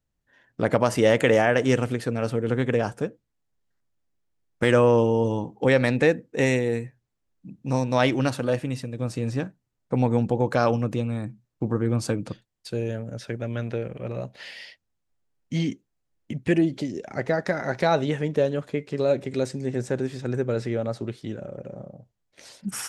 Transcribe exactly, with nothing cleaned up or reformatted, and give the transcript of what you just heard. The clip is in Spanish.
la capacidad de crear y reflexionar sobre lo que creaste, pero obviamente eh, no, no hay una sola definición de conciencia, como que un poco cada uno tiene su propio concepto. Sí, exactamente, ¿verdad? Y, y- pero y que acá, acá, acá a diez veinte años, ¿qué, qué, cla- qué clase de inteligencia artificiales te parece que van a surgir, la verdad?